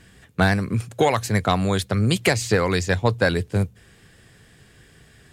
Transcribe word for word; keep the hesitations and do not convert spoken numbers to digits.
Mä en kuollaksenikaan muista, mikä se oli se hotelli.